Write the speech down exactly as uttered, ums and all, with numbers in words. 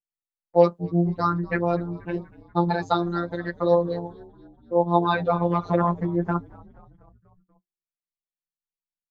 और घूम के आने के बाद उनसे हमारे सामने आकर के खड़ा हो गया वो, तो हमारी तो हवा खराब हुई था।